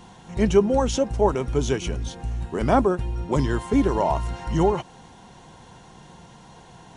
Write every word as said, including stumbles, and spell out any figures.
into more supportive positions. Remember, when your feet are off, your